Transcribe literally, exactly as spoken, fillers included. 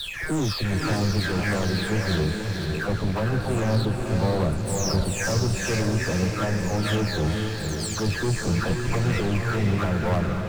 Creation of challenges and challenges visitors, like a wonderful land of Komola, with its covered cities and its tranquil riches, good distance of twenty days journey by water.